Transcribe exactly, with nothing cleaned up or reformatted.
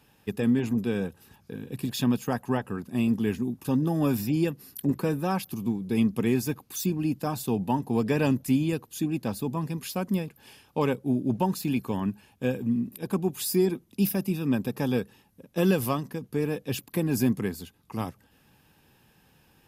até mesmo da, aquilo que se chama track record em inglês. Portanto, não havia um cadastro do, da empresa que possibilitasse ao banco, ou a garantia que possibilitasse ao banco emprestar dinheiro. Ora, o, o Banco Silicon uh, acabou por ser, efetivamente, aquela alavanca para as pequenas empresas. Claro,